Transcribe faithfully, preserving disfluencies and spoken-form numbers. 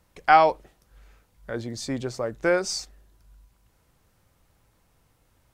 out, as you can see, just like this.